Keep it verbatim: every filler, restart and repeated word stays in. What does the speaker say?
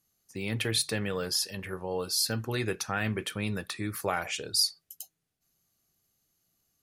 The interstimulus interval is simply the time between the two flashes.